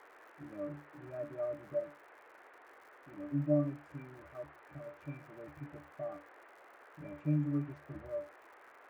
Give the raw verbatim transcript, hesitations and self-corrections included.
you know, the ideology that, you know, he wanted to help kind of change the way people thought, you know, change the way just the world